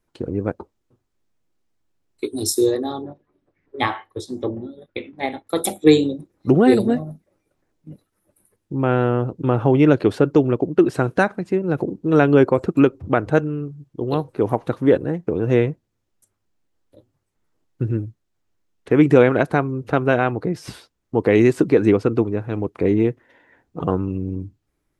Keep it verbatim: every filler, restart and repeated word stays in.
kiểu như vậy. Kiểu ngày xưa nó, nó nhạc của Sơn Tùng nó kiểu này nó có chất riêng nữa. Đúng đấy, kiểu đúng đấy. Nó... mà mà hầu như là kiểu Sơn Tùng là cũng tự sáng tác đấy chứ, là cũng là người có thực lực bản thân đúng không, kiểu học nhạc viện đấy kiểu như thế. Thế bình thường em đã tham tham gia một cái một cái sự kiện gì của Sơn Tùng chưa, hay một cái um,